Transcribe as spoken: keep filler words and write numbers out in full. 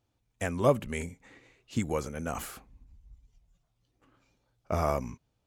and loved me, he wasn't enough. Um,